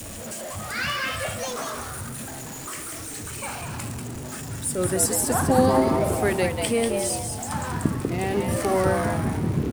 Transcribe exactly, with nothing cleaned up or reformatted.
So this is the pool for the kids and for